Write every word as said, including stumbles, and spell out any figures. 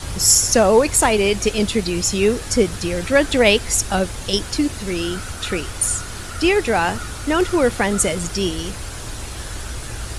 So excited to introduce you to Deirdre Drakes of eight two three Treats. Deirdre, known to her friends as Dee,